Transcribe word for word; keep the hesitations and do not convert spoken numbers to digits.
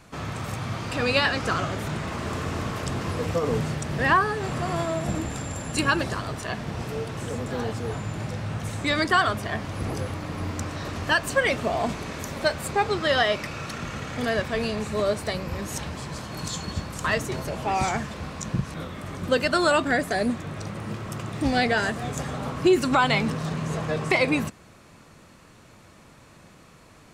Can we get McDonald's? McDonald's? Yeah, McDonald's. Do you have McDonald's here? Yeah, McDonald's here. You have McDonald's here? Yeah. That's pretty cool. That's probably like one of the fucking coolest things I've seen so far. Look at the little person. Oh my god. He's running. Baby's